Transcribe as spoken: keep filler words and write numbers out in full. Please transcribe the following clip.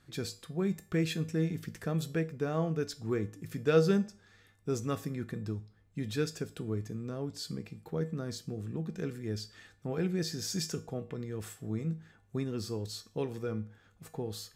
Just wait patiently. If it comes back down, that's great. If it doesn't, there's nothing you can do. You just have to wait. And now it's making quite a nice move. Look at L V S. Now L V S is a sister company of Wynn, Wynn Resorts. All of them, of course,